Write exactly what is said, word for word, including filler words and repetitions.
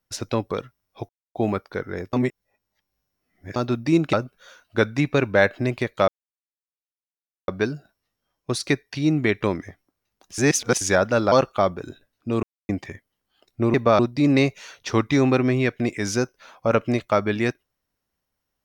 ریاستوں پر حکومت کر رہے تھے۔ عماد الدین کے بعد گدی پر بیٹھنے کے قابل اس کے تین بیٹوں میں زیادہ اور قابل نور الدین تھے۔ نور الدین نے چھوٹی عمر میں ہی اپنی عزت اور اپنی قابلیت